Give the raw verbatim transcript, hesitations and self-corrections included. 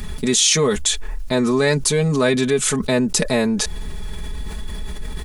It is short, and the lantern lighted it from end to end.